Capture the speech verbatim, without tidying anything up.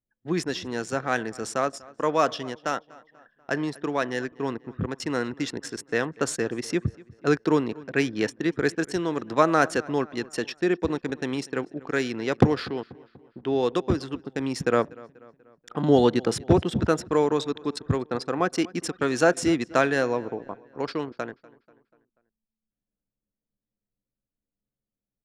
Визначення загальних засад впровадження та адміністрування електронних інформаційно-аналітичних систем та сервісів, електронних реєстрів, реєстраційний номер дванадцять нуль п'ятдесят чотири, поданий Кабінетом Міністрів України. Я прошу до доповіді заступника міністра молоді та спорту з питань цифрового розвитку, цифрових трансформацій і цифровізації Віталія Лаврова. Прошу, Віталій.